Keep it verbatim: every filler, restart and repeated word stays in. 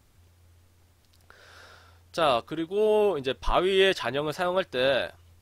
자, 그리고 이제 바위의 잔형을 사용할 때